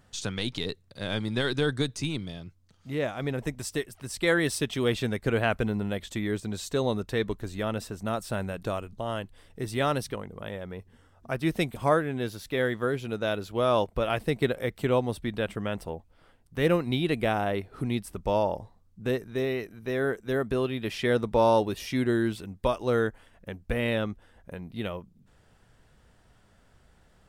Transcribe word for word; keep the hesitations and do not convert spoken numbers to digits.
just to make it. I mean, they're they're a good team, man. Yeah, I mean, I think the st- the scariest situation that could have happened in the next two years and is still on the table because Giannis has not signed that dotted line is Giannis going to Miami. I do think Harden is a scary version of that as well, but I think it it could almost be detrimental. They don't need a guy who needs the ball. They they their their ability to share the ball with shooters and Butler and Bam and you know